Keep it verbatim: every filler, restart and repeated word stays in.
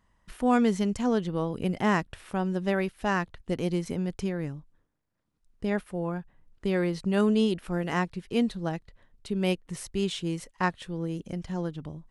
Form is intelligible in act from the very fact that it is immaterial. Therefore, there is no need for an active intellect to make the species actually intelligible.